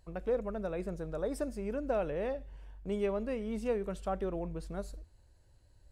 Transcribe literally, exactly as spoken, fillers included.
அந்த கிளியர் பண்ண இந்த லைசன்ஸ் இந்த லைசன்ஸ் இருந்தாலே நீங்கள் வந்து ஈஸியாக you can start your own business